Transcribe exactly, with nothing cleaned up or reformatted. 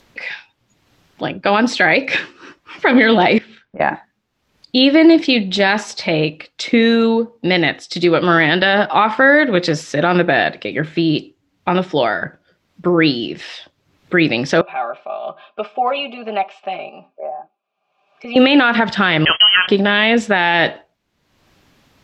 like go on strike from your life. Yeah. Even if you just take two minutes to do what Miranda offered, which is sit on the bed, get your feet on the floor, breathe. Breathing, so powerful. Before you do the next thing. Yeah. Because you may not have time to recognize that